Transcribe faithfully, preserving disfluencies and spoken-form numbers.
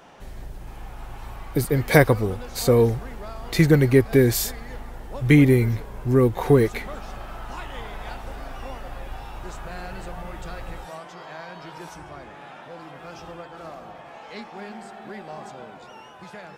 is impeccable. So T's going to get this beating real quick. This man is a Muay Thai kickboxer and jiu-jitsu fighter, holding a professional record of eight wins, three losses. He stands